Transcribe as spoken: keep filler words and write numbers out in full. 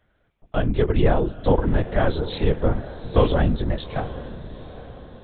En Gabriel torna a casa seva dos anys més tard.